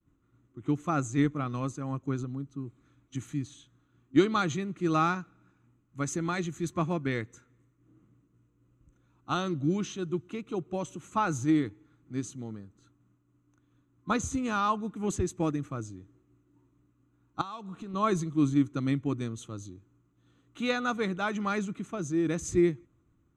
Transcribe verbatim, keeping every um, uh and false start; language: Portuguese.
Porque o fazer para nós é uma coisa muito difícil. E eu imagino que lá vai ser mais difícil para a Roberta. A angústia do que, que eu posso fazer nesse momento. Mas sim, há algo que vocês podem fazer. Há algo que nós, inclusive, também podemos fazer. Que é, na verdade, mais do que fazer, é ser.